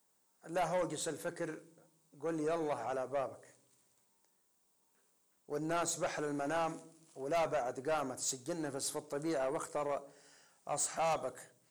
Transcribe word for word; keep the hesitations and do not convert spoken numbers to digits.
لا هوجس الفكر قل لي الله على بابك. والناس بحل المنام ولا بعد قامت، سجل نفس في الطبيعة واختر أصحابك